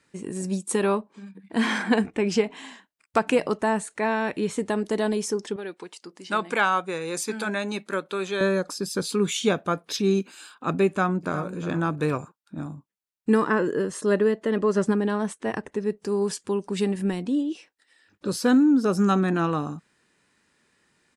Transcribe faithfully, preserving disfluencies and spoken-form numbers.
z vícero. Takže pak je otázka, jestli tam teda nejsou třeba do počtu ty ženy. No právě, jestli hmm. to není proto, že jak si se sluší a patří, aby tam ta no, žena byla. Jo. No a sledujete nebo zaznamenala jste aktivitu Spolku žen v médiích? To jsem zaznamenala.